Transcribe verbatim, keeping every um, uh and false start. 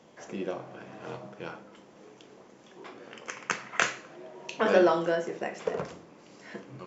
sleep it out uh yeah. What's the longest you've like slept?